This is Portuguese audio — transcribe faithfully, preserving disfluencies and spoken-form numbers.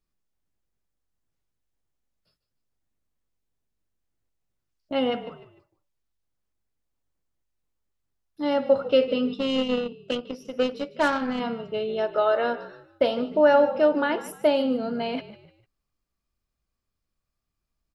É, é porque tem que, tem que se dedicar, né, amiga? E agora, tempo é o que eu mais tenho, né?